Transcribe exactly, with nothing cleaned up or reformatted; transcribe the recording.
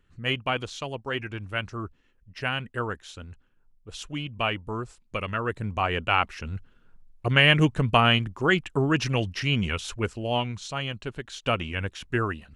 made by the celebrated inventor John Ericsson, a Swede by birth but American by adoption, a man who combined great original genius with long scientific study and experience.